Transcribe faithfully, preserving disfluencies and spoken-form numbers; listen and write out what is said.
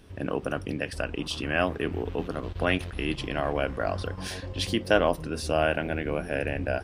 and open up index dot H T M L, it will open up a blank page in our web browser. Just keep that off to the side. I'm going to go ahead and uh,